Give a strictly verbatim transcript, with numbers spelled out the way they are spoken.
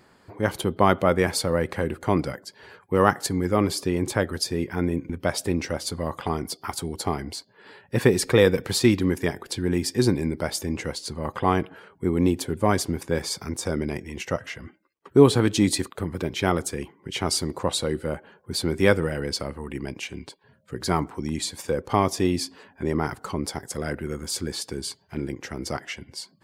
We have to abide by the S R A Code of Conduct. We're acting with honesty, integrity, and in the best interests of our clients at all times. If it is clear that proceeding with the equity release isn't in the best interests of our client, we will need to advise them of this and terminate the instruction. We also have a duty of confidentiality, which has some crossover with some of the other areas I've already mentioned. For example, the use of third parties and the amount of contact allowed with other solicitors and linked transactions.